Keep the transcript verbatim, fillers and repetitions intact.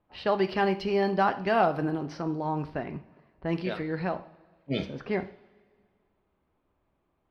Shelby County T N dot gov, and then on some long thing. Thank you yeah. for your help, mm. says Karen.